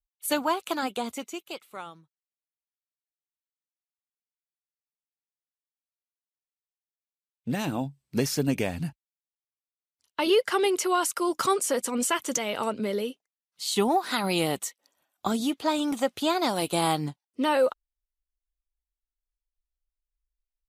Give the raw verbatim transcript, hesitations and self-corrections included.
So where can I get a ticket from? Now, listen again. Are you coming to our school concert on Saturday, Aunt Millie? Sure, Harriet. Are you playing the piano again? No.